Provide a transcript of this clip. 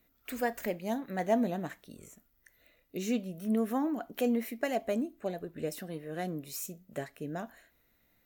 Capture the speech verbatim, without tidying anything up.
Tout va très bien, madame la marquise. Jeudi dix novembre, quelle ne fut pas la panique pour la population riveraine du site d'Arkema